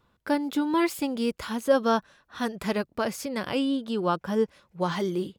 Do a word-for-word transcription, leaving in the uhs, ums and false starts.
ꯀꯟꯖꯨꯃꯔꯁꯤꯡꯒꯤ ꯊꯥꯖꯕ ꯍꯟꯊꯔꯛꯄ ꯑꯁꯤꯅ ꯑꯩꯒꯤ ꯋꯥꯈꯜ ꯋꯥꯍꯜꯂꯤ꯫